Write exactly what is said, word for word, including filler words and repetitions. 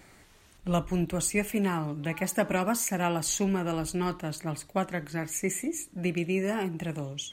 La puntuació final d'aquesta prova serà la suma de les notes dels quatre exercicis dividida entre dos.